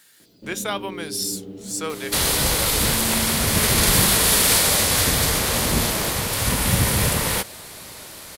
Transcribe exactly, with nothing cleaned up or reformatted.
This album is so different.